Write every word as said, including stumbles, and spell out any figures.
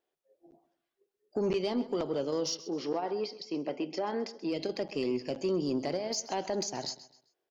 Convidem col·laboradors, usuaris, simpatitzants i a tot aquell que tingui interès a atansar-se.